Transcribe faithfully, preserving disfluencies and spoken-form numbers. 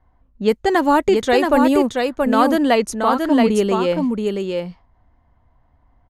எத்தனை வாட்டி ட்ரை பண்ணியும் ட்ரை பண்ணி நார்தர்ன் லைட்ஸ் நார்தர்ன் லைட்ஸ் பார்க்க முடியலையே.